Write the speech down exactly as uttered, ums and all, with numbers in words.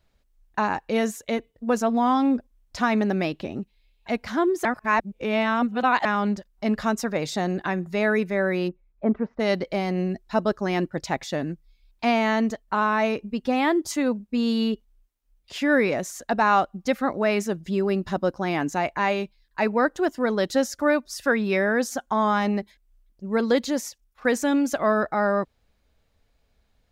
uh, is it was a long time in the making. It comes around in conservation. I'm very, very interested in public land protection. And I began to be curious about different ways of viewing public lands. I, I, I worked with religious groups for years on religious prisms or, or